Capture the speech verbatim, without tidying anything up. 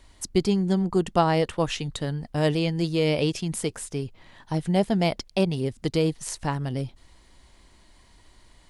bidding them goodbye at Washington early in the year eighteen sixty. I've never met any of the Davis family.